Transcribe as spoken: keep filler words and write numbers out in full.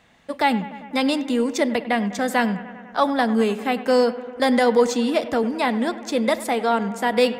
Ngữ cảnh, nhà nghiên cứu Trần Bạch Đằng cho rằng ông là người khai cơ, lần đầu bố trí hệ thống nhà nước trên đất Sài Gòn, gia định.